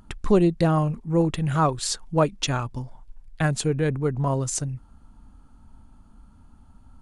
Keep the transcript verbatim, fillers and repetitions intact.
"To put it down Rowton House, Whitechapel," answered Edward Mollison.